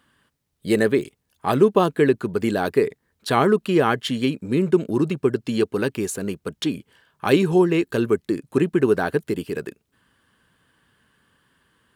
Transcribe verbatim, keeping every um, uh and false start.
எனவே, அலுபாக்களுக்குப் பதிலாக சாளுக்கிய ஆட்சியை மீண்டும் உறுதிப்படுத்திய புலகேசனைப் பற்றி ஐஹோளே கல்வெட்டு குறிப்பிடுவதாகத் தெரிகிறது.